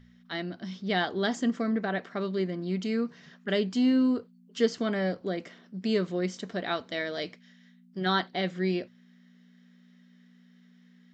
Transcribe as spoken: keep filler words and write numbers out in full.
I'm, yeah, less informed about it probably than you do, but I do just want to, like, be a voice to put out there, like, not every